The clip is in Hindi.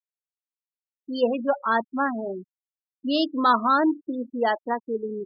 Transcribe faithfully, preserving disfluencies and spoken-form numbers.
कि यह जो आत्मा है ये एक महान तीर्थ यात्रा के लिए